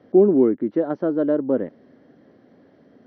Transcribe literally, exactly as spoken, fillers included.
कोण वळखीचे आसा जाल्यार बरें.